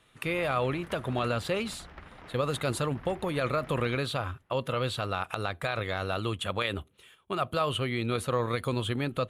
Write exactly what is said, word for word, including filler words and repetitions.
que ahorita como a las seis se va a descansar un poco y al rato regresa otra vez a la, a la carga, a la lucha. Bueno, un aplauso y nuestro reconocimiento a